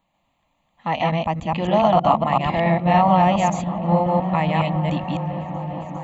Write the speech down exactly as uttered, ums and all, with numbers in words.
I am particular about my caramelized mayo onion dip.